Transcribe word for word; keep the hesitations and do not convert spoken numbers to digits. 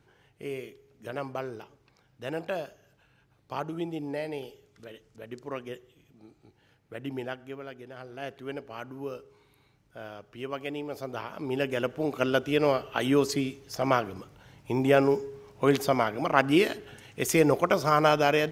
ඒ ගණන් බලලා දැනට පාඩු විඳින්නේ නැහනේ වැඩිපුර වැඩි මිලක් ගෙවලා ගෙනහල්ලා ඇති වෙන පාඩුව පියව ගැනීම සඳහා මිල ගැලපුම් කරලා තියෙනවා I O C සමාගම ඉන්දියානු ඔයිල් සමාගම රජය එසේ නොකොට සහනාධාරය